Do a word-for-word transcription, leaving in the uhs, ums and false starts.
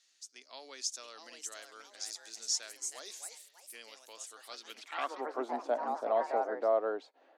The always-stellar Mini Driver as his business-savvy wife, dealing with both her husband's possible prison sentence and also her daughter's